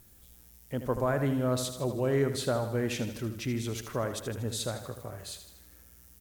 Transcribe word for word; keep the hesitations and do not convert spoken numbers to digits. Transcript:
and providing us a way of salvation through Jesus Christ and his sacrifice.